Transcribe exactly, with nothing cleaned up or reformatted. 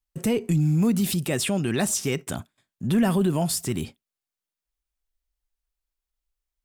C'était une modification de l'assiette de la redevance télé.